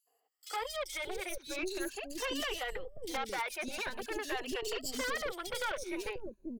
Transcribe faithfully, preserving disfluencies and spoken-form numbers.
Courier delivery speed చూసి thrill అయ్యాను. నా ప్యాకేజ్ అనుకున్న దానికంటే చాలా ముందుగా వచ్చింది.